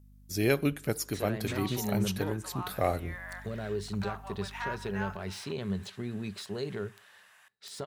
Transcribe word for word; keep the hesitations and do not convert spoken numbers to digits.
sehr rückwärtsgewandte Lebenseinstellung zum Tragen.